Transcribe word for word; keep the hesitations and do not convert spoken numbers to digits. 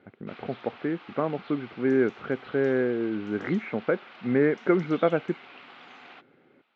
qui m'a transporté. C'est pas un morceau que j'ai trouvé très très riche en fait, mais comme je veux pas passer